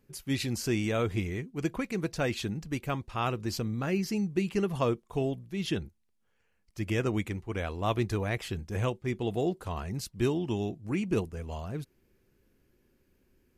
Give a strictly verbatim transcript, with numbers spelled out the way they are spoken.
It's Vision C E O here with a quick invitation to become part of this amazing beacon of hope called Vision. Together we can put our love into action to help people of all kinds build or rebuild their lives